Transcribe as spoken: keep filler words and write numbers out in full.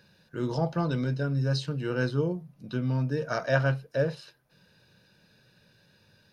Le grand plan de modernisation du réseau demandé à R F F